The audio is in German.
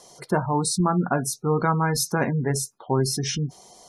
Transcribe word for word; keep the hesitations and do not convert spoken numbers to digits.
wirkte Hausmann als Bürgermeister im westpreußischen